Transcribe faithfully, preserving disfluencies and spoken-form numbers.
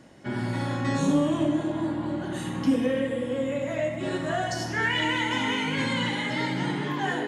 Who gave you the strength?